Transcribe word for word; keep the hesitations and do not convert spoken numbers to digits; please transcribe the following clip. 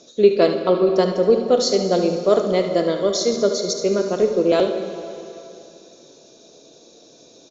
expliquen el vuitanta-vuit per cent de l'import net de negocis del sistema territorial